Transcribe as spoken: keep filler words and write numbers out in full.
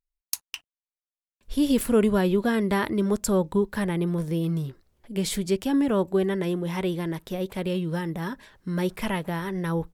Hihi bũrũri wa Uganda nĩ mũtongu kana nĩ mũthĩni? Gĩcunjĩ kĩa mĩrongo ĩna na ĩmwe harĩ igana kĩa aikari a Uganda maikaraga na